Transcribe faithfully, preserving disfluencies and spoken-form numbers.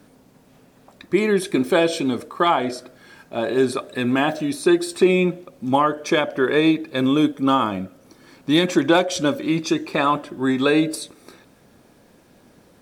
Peter's confession of Christ uh, is in Matthew sixteen, Mark chapter eight, and Luke nine. The introduction of each account relates